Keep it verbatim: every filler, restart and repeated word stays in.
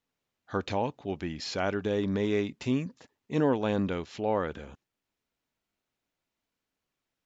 Her talk will be Saturday, May eighteenth in Orlando, Florida.